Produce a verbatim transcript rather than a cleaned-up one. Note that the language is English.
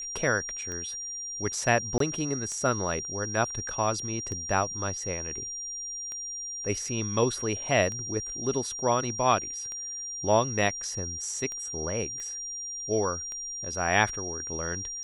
caricatures, which sat blinking in the sunlight, were enough to cause me to doubt my sanity. They seemed mostly head with little scrawny bodies, long necks, and six legs, or, as I afterward learned,